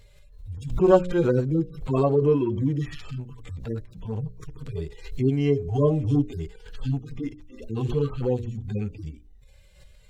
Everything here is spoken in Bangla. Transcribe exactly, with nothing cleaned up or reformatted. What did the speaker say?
যুক্তরাষ্ট্রের রাজনৈতিক পালাবদল ও দুই দেশের সম্পর্কে এ নিয়ে গুয়াংঝুতে সম্প্রতি আলোচনা সভায় যোগ দেন তিনি।